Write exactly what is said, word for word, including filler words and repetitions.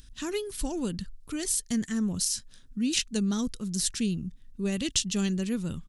Hurrying forward, Chris and Amos reached the mouth of the stream, where it joined the river.